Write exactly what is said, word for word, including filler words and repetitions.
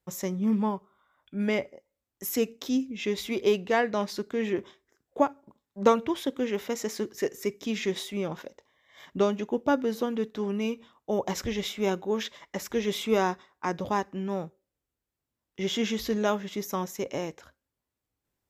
enseignement, mais c'est qui je suis égal dans ce que je... Quoi? Dans tout ce que je fais, c'est ce, c'est, c'est qui je suis en fait. Donc du coup, pas besoin de tourner, oh, est-ce que je suis à gauche? Est-ce que je suis à, à droite? Non. Je suis juste là où je suis censée être.